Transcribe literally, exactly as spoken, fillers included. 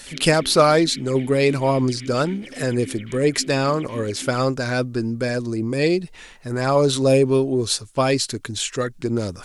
If you capsize, no great harm is done, and if it breaks down or is found to have been badly made, an hour's labor will suffice to construct another.